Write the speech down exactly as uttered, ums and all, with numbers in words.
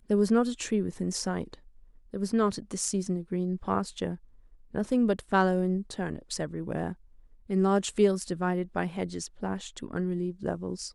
There was not a tree within sight. There was not at this season a green pasture. Nothing but fallow and turnips everywhere, in large fields divided by hedges plashed to unrelieved levels.